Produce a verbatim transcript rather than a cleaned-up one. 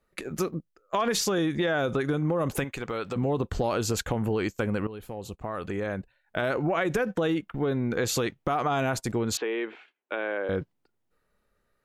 the, honestly, yeah, like the more I'm thinking about it, the more the plot is this convoluted thing that really falls apart at the end. Uh, what I did like when it's like Batman has to go and save uh,